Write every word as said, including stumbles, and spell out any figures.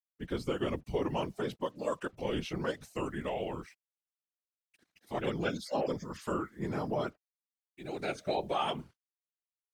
because they're going to put them on Facebook Marketplace and make thirty dollars. Fucking win something for, for, you know what? You know what that's called, Bob?